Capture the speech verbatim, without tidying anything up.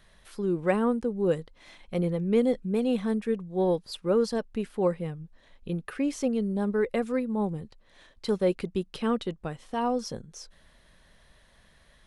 flew round the wood, and in a minute many hundred wolves rose up before him, increasing in number every moment, till they could be counted by thousands.